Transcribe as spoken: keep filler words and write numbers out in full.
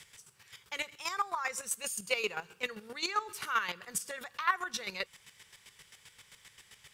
And it analyzes this data in real time instead of averaging it